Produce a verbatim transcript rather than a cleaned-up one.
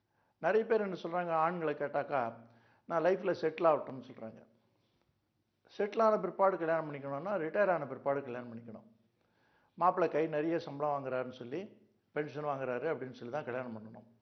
நிறைய பேர் என்ன சொல்கிறாங்க, ஆண்களை கேட்டாக்கா நான் லைஃப்பில் செட்டில் ஆகட்டும்னு சொல்கிறாங்க. செட்டில் ஆன பிற்பாடு கல்யாணம் பண்ணிக்கணும்னா ரிட்டையர் ஆன பிற்பாடு கல்யாணம் பண்ணிக்கணும். மாப்பிள்ளை கை நிறைய சம்பளம் வாங்குறாருன்னு சொல்லி பென்ஷன் வாங்குறாரு அப்படின்னு சொல்லி தான் கல்யாணம் பண்ணணும்.